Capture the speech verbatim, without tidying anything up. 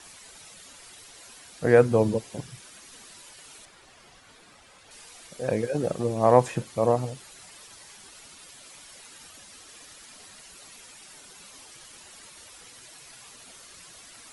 بجد والله. يا جدع ما اعرفش بصراحة.